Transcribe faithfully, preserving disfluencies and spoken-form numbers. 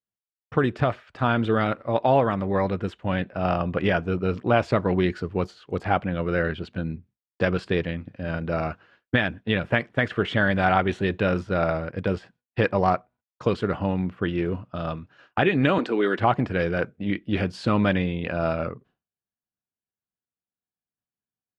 pretty tough times around all around the world at this point. Um, but yeah, the, the last several weeks of what's what's happening over there has just been devastating. And uh, man, you know, thanks thanks for sharing that. Obviously, it does uh, it does hit a lot closer to home for you. Um, I didn't know until we were talking today that you you had so many. Uh,